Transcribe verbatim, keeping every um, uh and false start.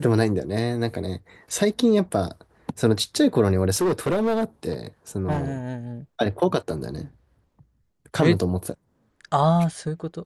でもないんだよね。なんかね、最近やっぱ、そのちっちゃい頃に俺すごいトラウマがあって、そうんうの、んうんうん。あれ怖かったんだよね。噛むえ、と思ってた。ああ、そういうこと。